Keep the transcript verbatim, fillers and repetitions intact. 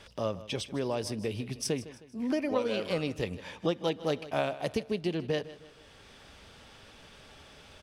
of just realizing that he could say literally Whatever. anything. Like, like, like, uh, I think we did a bit